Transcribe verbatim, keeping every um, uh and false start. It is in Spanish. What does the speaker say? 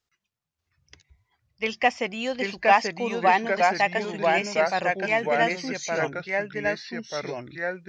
Del caserío de su casco urbano destaca su iglesia parroquial de la Asunción.